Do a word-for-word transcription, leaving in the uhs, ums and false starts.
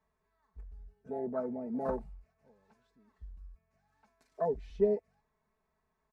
Everybody might know. Oh shit.